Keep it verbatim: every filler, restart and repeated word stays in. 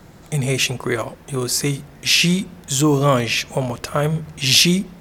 in Haitian Creole. You will say jus orange one more time. Jus